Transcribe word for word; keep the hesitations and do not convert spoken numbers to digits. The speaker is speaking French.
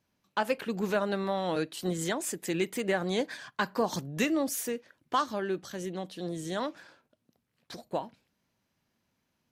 Avec le gouvernement tunisien, c'était l'été dernier, accord dénoncé par le président tunisien. Pourquoi ?